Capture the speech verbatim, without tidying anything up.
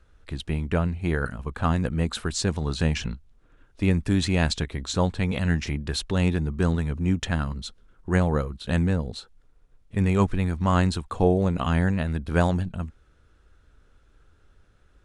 is being done here of a kind that makes for civilization. The enthusiastic, exulting energy displayed in the building of new towns, railroads, and mills, in the opening of mines of coal and iron, and the development of